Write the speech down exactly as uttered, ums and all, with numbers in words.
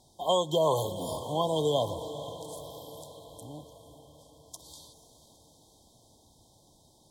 or going, one or the other.